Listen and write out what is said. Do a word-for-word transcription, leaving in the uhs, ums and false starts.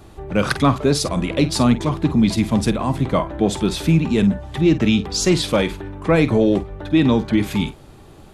Rig klagtes aan die Uitsaai Klagtekommissie van Suid-Afrika, posbus vier een twee drie ses vyf, Craig Hall twee nul twee vier.